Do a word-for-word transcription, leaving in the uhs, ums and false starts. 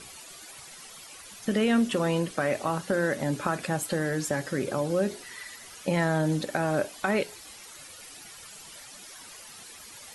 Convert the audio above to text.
Today I'm joined by author and podcaster Zachary Elwood, and uh, I